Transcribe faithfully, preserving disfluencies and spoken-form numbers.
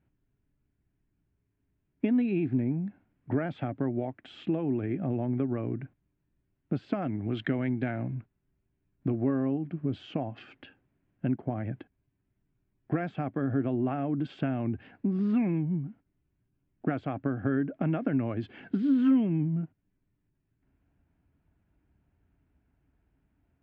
In the evening, Grasshopper walked slowly along the road. The sun was going down. The world was soft and quiet. Grasshopper heard a loud sound, zoom. Grasshopper heard another noise, zoom.